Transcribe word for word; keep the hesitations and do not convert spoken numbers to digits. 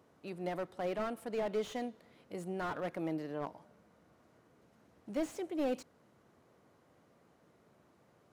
you've never played on for the audition is not recommended at all. This Symphony A